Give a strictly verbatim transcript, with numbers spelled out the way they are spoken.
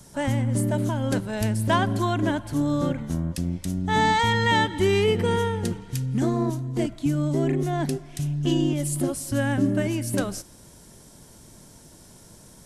Festa, falla festa, attorno attorno, e la dico notte e giorno, io sto sempre, io sto sempre.